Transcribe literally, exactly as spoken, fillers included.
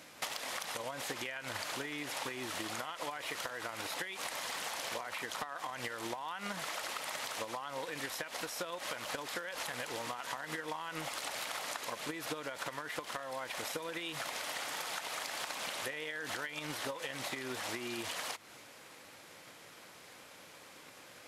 So once again, please, please do not wash your cars on the street. Wash your car on your lawn. The lawn will intercept the soap and filter it, and it will not harm your lawn. Or please go to a commercial car wash facility. Their drains go into the